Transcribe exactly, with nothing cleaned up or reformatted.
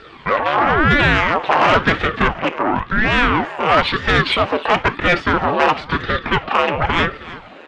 She said she's a competition who wants to take the power.